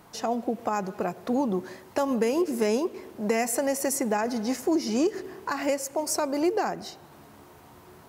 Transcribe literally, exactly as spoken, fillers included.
Achar um culpado para tudo também vem dessa necessidade de fugir à responsabilidade.